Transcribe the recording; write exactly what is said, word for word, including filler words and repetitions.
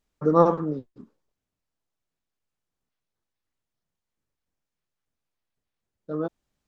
نهر. تمام.